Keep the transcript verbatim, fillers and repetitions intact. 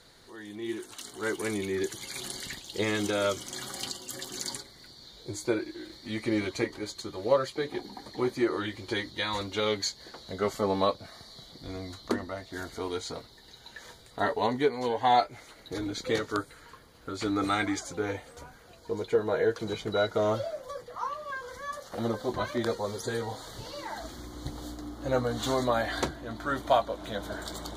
where you need it, right when you need it. And uh, instead of, you can either take this to the water spigot with you, or you can take gallon jugs and go fill them up and then bring them back here and fill this up. Alright, well, I'm getting a little hot in this camper. It was in the nineties today. So I'm going to turn my air conditioning back on. I'm going to put my feet up on the table. And I'm going to enjoy my improved pop-up camper.